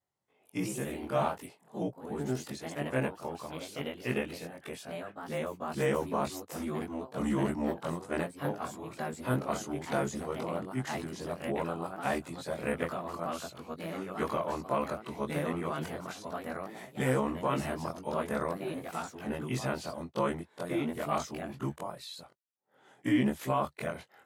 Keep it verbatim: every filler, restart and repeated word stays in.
Isselingaati hukkui mystisesti venekoukamossa edellisenä kesänä. Leobast on juuri muuttanut, juuri muuttanut venekoukamoon. Hän asuu täysihoitoalan yksityisellä puolella äitinsä Rebekan kanssa, joka on palkattu hotellin johtajasta. Leon vanhemmat ovat eronneet. Hänen isänsä on toimittaja ja asuu Dubaissa. Yne Flaker